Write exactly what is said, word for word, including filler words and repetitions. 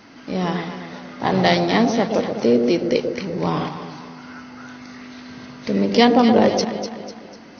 Ya, tandanya seperti titik dua. Demikian pembelajaran.